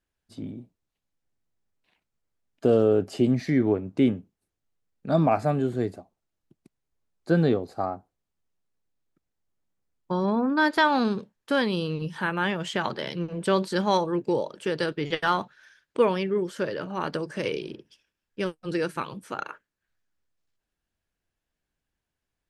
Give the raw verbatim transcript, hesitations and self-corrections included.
己的情绪稳定，那马上就睡着，真的有差。哦，那这样对你还蛮有效的耶，你就之后如果觉得比较不容易入睡的话，都可以用这个方法。